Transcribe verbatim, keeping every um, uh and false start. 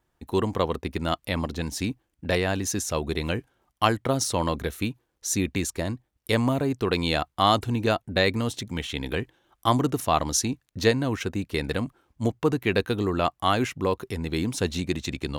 മണിക്കൂറും പ്രവർത്തിക്കുന്ന emergency, dialysis സൗകര്യങ്ങൾ, അൾട്രാസോണോഗ്രഫി, സിടി സ്കാൻ, എംആർഐ തുടങ്ങിയ ആധുനിക ഡയഗ്നോസ്റ്റിക് മെഷീനുകൾ, അമൃത് ഫാർമസി, ജൻ ഔഷധി കേന്ദ്രം, മുപ്പത് കിടക്കകളുള്ള ആയുഷ് ബ്ലോക്ക് എന്നിവയും സജ്ജീകരിച്ചിരിക്കുന്നു.